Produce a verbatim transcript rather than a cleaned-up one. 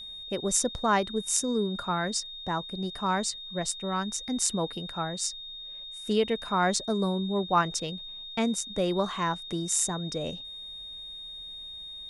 It was supplied with saloon cars, balcony cars, restaurants, and smoking cars. Theater cars alone were wanting, and they will have these someday.